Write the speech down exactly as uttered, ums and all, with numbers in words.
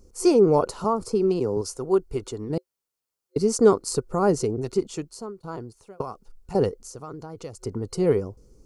Seeing what hearty meals the wood pigeon makes, it is not surprising that it should sometimes throw up pellets of undigested material.